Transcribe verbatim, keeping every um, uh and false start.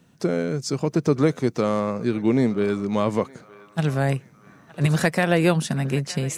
צריכות לתדלק את הארגונים באיזה מאבק. הלוואי. אני מחכה ליום שנגיד